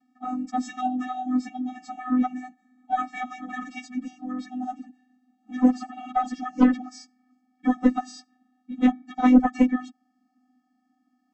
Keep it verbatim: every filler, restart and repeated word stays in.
Um, I'm single, widow, or single woman somewhere young man, or family, or whatever the case may be, or single mother. We are suffering on the battles that you are clear to us. You are with us. We are divine partakers.